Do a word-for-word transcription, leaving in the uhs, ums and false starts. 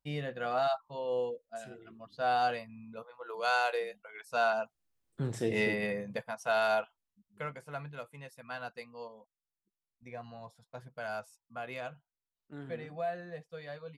Ir al trabajo, a Sí, almorzar en los mismos lugares, regresar, mm, sí, sí. eh, descansar. Creo que solamente los fines de semana tengo, digamos, espacio para s- variar, pero Ujú. igual estoy algo